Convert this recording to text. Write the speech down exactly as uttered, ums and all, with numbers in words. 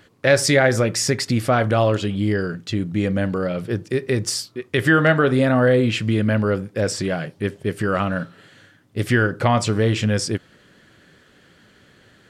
S C I is like sixty-five dollars a year to be a member of. It, it, it's if you're a member of the N R A, you should be a member of S C I. If if you're a hunter, if you're a conservationist. If,